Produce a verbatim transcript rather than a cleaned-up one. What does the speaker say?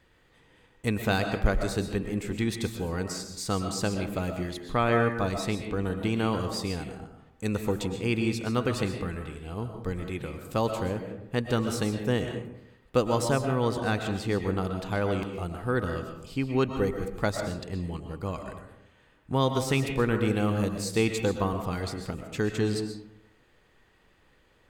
In fact, the practice had been introduced to Florence some seventy-five years prior by Saint Bernardino of Siena. In the fourteen eighties, another Saint Bernardino, Bernardino of Feltre, had done the same thing. But while Savonarola's actions here were not entirely unheard of, he would break with precedent in one regard. While the Saints Bernardino had staged their bonfires in front of churches,